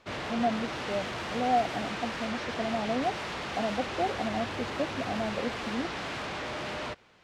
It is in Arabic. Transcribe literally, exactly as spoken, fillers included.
هنا مش لا انا محدش هيمشي كلام عليا، انا دكتور، انا معرفتش طفل، انا بقيت كبير.